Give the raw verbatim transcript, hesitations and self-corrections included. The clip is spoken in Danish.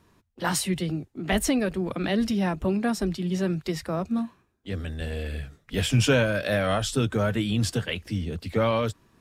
Lars Hytting, hvad tænker du om alle de her punkter, som de ligesom disker op med? Jamen, øh, jeg synes, at Ørsted gør det eneste rigtige, og de gør også